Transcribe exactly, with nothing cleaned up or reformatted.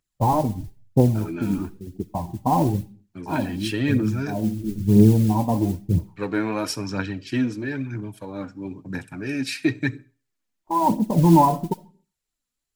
tarde, como não, não. que parte casa. Os aí, argentinos, né? Aí veio na bagunça. O problema lá são os argentinos mesmo, né? Vamos falar vamos, abertamente. Ah, o pessoal do norte